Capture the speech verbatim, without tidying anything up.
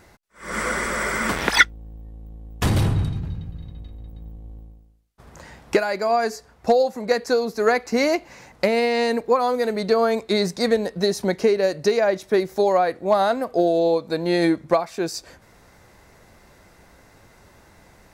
G'day guys, Paul from Get Tools Direct here, and what I'm going to be doing is giving this Makita D H P four eighty-one, or the new brushless